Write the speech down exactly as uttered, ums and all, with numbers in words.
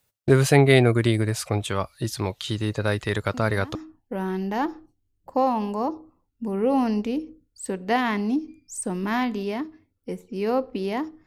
ウェブ宣言のグリーグです。こんにちは。いつも聞いていただいている方ありがとう。Rwanda, Congo, Burundi, Sudani, Somalia, Ethiopia